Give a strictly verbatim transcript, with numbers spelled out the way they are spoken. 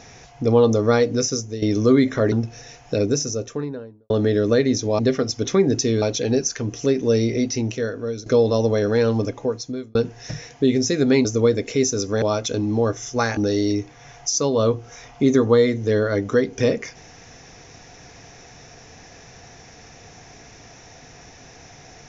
The one on the right, this is the Louis cardigan. So this is a twenty-nine millimeter ladies' watch. The difference between the two, and it's completely eighteen karat rose gold all the way around with a quartz movement. But you can see the main is the way the case is round watch and more flat in the Solo. Either way, they're a great pick.